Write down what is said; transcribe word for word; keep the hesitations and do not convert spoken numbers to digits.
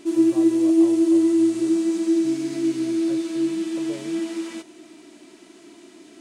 o valor ao, ao dinheiro. E assim também